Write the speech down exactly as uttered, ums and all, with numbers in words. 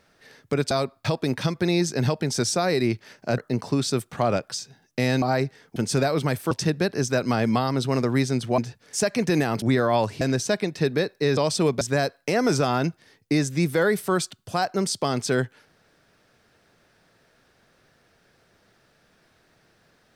but it's about helping companies and helping society uh, inclusive products. And I, and so that was my first tidbit, is that my mom is one of the reasons why. Second announcement, we are all here. And the second tidbit is also about that Amazon is the very first platinum sponsor